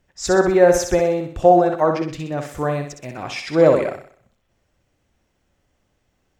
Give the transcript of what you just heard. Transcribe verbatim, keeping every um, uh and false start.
Serbia, Spain, Poland, Argentina, France, and Australia.